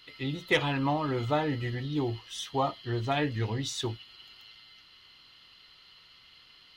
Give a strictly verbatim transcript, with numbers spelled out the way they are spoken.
littéralement le val du Liot, soit le val du ruisseau.